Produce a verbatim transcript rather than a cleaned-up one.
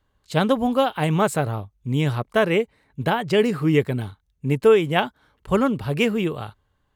ᱪᱟᱸᱫᱳ ᱵᱚᱸᱜᱟ ᱟᱭᱢᱟ ᱥᱟᱨᱦᱟᱣ ᱱᱤᱭᱟᱹ ᱦᱟᱯᱛᱟ ᱨᱮ ᱫᱟᱜ ᱡᱟᱹᱲᱤ ᱦᱩᱭ ᱟᱠᱟᱱᱟ ᱾ ᱱᱤᱛᱚᱜ ᱤᱧᱟᱹᱜ ᱯᱷᱚᱞᱚᱱ ᱵᱷᱟᱜᱮ ᱦᱩᱭᱩᱜᱼᱟ ᱾